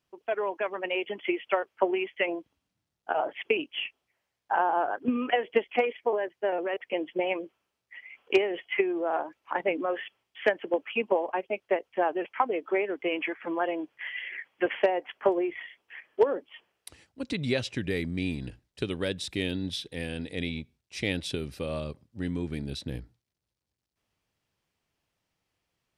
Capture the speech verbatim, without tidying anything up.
federal government agencies start policing uh, speech. Uh, as distasteful as the Redskins name is to, uh, I think, most sensible people, I think that uh, there's probably a greater danger from letting the feds police words. What did yesterday mean to the Redskins and any chance of uh, removing this name?